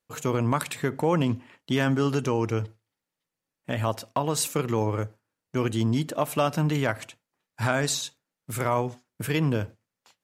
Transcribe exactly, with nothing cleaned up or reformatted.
door een machtige koning die hem wilde doden. Hij had alles verloren door die niet aflatende jacht: huis, vrouw, vrienden.